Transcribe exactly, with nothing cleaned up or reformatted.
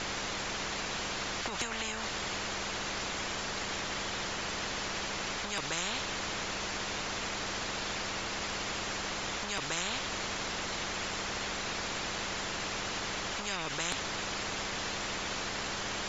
Cuộc phiêu lưu. Nhỏ bé. Nhỏ bé. Nhỏ bé.